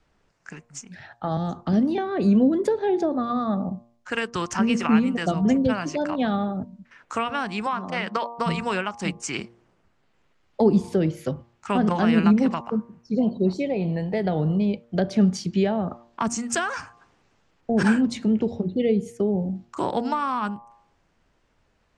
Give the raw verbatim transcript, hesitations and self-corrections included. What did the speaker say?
그랬지. 아, 아니야. 이모 혼자 살잖아. 그래도 자기 집 그 이모 아닌데도 남는 게 불편하실까 봐. 시간이야. 그러면 이모한테 아, 너, 너 이모 연락처 있지? 어, 있어, 있어. 그럼 아니, 너가 아니, 이모 연락해봐봐. 지금, 지금 거실에 있는데, 나 언니, 나 지금 집이야. 아, 진짜? 어, 이모 지금 또 거실에 있어. 그 엄마